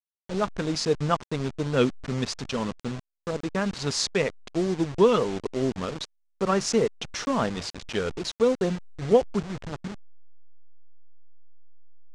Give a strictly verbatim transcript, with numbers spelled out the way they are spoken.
I luckily said nothing of the note from Mister Jonathan, for I began to suspect all the world almost, but I said, to try, Missus Jervis. Well then, what would you have me